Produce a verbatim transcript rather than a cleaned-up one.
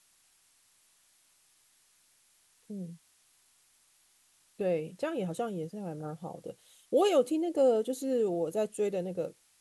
嗯。对，这样也好像也是还蛮好的。我有听那个，就是我在追的那个。